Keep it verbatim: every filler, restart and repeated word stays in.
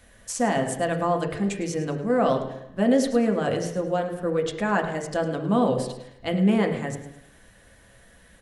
says that of all the countries in the world, Venezuela is the one for which God has done the most, and man has